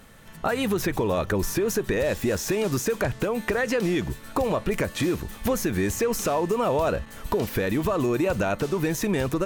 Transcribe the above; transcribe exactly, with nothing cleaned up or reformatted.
Aí você coloca o seu C P F e a senha do seu cartão Crede Amigo. Com o aplicativo, você vê seu saldo na hora, confere o valor e a data do vencimento da